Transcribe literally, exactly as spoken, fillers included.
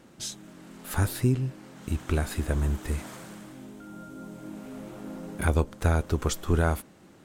fácil y plácidamente. Adopta tu postura